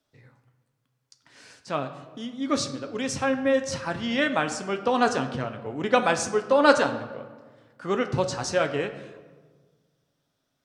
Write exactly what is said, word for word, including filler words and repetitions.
자, 이, 이것입니다. 우리 삶의 자리에 말씀을 떠나지 않게 하는 것, 우리가 말씀을 떠나지 않는 것, 그거를 더 자세하게